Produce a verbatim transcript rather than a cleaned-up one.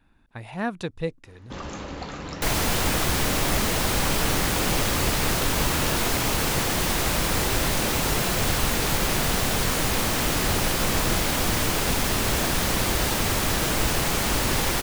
I have depicted